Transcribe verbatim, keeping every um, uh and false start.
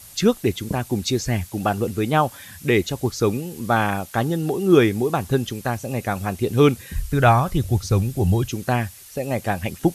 trước để chúng ta cùng chia sẻ, cùng bàn luận với nhau để cho cuộc sống và cá nhân mỗi người, mỗi bản thân chúng ta sẽ ngày càng hoàn thiện hơn. Từ đó thì cuộc sống của mỗi chúng ta sẽ ngày càng hạnh phúc